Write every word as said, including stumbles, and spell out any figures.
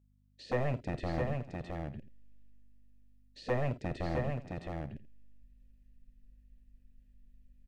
sanctitude, sanctitude, sanctitude, sanctitude.